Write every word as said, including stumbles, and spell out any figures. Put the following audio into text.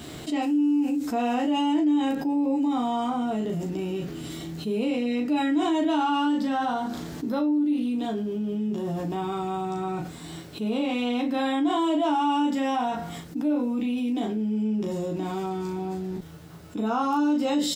Shankaran कुमारने हे गणराजा Gauri नंदना हे गणराजा Gauri नंदना राज